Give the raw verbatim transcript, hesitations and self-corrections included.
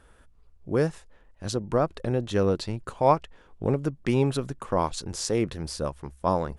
with as abrupt an agility, caught one of the beams of the cross and saved himself from falling